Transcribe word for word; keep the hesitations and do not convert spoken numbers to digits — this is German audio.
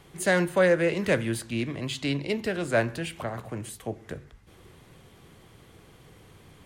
Polizei und Feuerwehr Interviews geben, entstehen interessante Sprachkonstrukte.